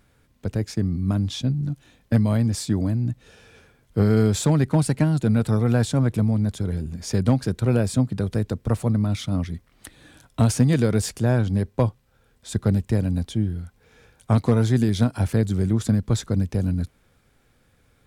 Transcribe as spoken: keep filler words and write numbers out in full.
peut-être que c'est Mansion, M A N S I O N, euh, sont les conséquences de notre relation avec le monde naturel. C'est donc cette relation qui doit être profondément changée. Enseigner le recyclage n'est pas se connecter à la nature. Encourager les gens à faire du vélo, ce n'est pas se connecter à la nature.